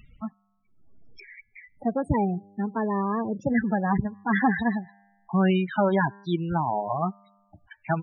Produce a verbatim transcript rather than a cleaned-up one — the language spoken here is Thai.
เธอก็ใส่น้ำปลาร้าไม่ใช่น้ำปลาร้าน้ำปลาเฮ้ยเขาอยากกินหรอ